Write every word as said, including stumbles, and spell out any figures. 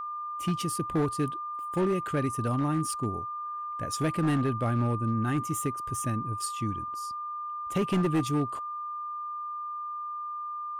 teacher-supported, fully accredited online school that's recommended by more than ninety-six percent of students. Take individual